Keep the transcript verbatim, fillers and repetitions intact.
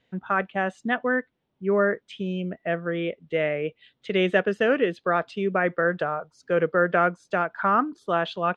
Podcast Network, your team every day. Today's episode is brought to you by Bird Dogs. Go to birddogs.com slash locked